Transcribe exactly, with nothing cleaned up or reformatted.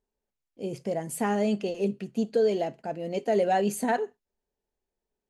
esperanzada en que el pitito de la camioneta le va a avisar,